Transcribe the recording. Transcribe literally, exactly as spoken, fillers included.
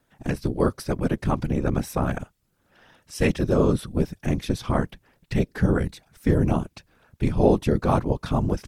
as the works that would accompany the Messiah. Say to those with anxious heart, take courage, fear not. Behold, your God will come with